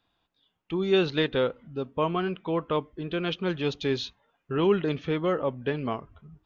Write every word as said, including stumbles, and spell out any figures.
Two years later, the Permanent Court of International Justice ruled in favor of Denmark.